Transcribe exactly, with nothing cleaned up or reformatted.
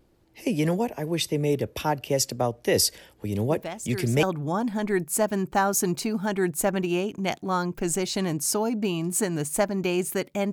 Hey, you know what? I wish they made a podcast about this. Well, you know what? Investors you can make held one hundred seven thousand two hundred seventy-eight net long position in soybeans in the seven days that ended